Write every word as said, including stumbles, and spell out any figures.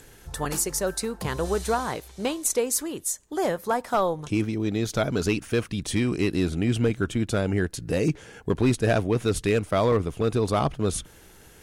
twenty-six oh two Candlewood Drive, Mainstay Suites. Live like home. K V O E News Time is eight fifty-two. It is Newsmaker two time here today. We're pleased to have with us Dan Fowler of the Flint Hills Optimist.